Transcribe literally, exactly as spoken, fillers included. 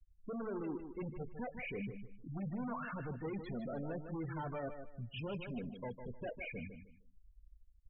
Similarly, in perception, we do not have a datum unless we have a judgment of perception.